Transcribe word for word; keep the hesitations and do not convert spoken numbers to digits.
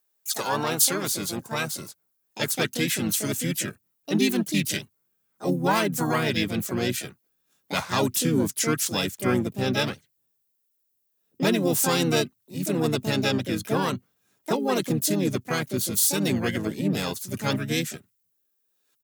to online services and classes, expectations for the future, and even teaching. A wide variety of information. The how-to of church life during the pandemic. Many will find that, even when the pandemic is gone, they'll want to continue the practice of sending regular emails to the congregation.